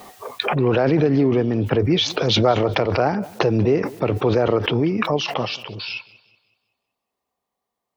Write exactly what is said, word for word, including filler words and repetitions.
L'horari de lliurament previst es va retardar també per poder reduir els costos.